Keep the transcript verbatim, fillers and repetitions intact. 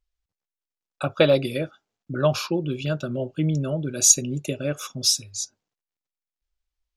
Après la guerre, Blanchot devient un membre éminent de la scène littéraire française.